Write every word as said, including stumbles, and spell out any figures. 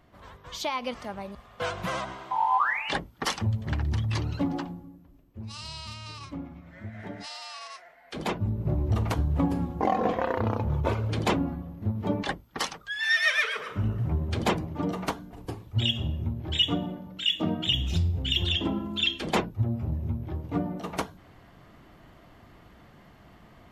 Schägertöveini.